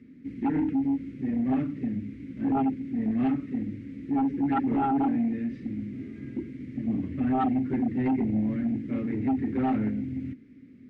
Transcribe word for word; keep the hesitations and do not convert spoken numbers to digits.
Beautiful de Martin, ahí de Martin, here's the Mikvah doing this, and, and finally he couldn't take anymore and he probably hit the guard.